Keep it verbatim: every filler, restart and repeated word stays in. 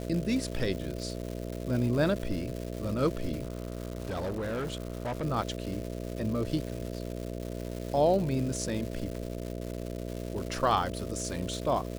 In these pages, Lenni Lenape, Lenape, Delawares, Wabanachki, and Mohicans all mean the same people, or tribes of the same stock.